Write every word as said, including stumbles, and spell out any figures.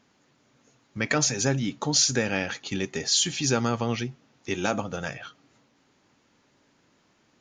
Mais quand ses alliés considérèrent qu'il était suffisamment vengé, ils l'abandonnèrent.